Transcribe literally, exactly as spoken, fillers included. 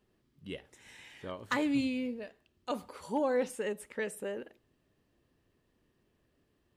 Yeah. So I mean, of course it's Kristen.